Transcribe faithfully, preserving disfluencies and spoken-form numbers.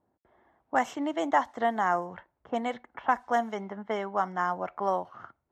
Well i ni fynd adre nawr, cyn i'r rhaglen fynd yn fyw am naw o'r gloch.